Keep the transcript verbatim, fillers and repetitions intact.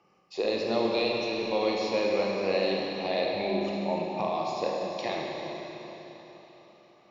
There's no danger, the boys said when they had moved on past second camp.